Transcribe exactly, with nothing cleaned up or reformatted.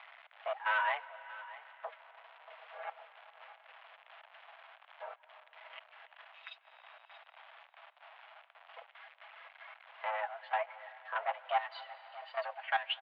Say hi. And it looks like I'm gonna guess instead of the first.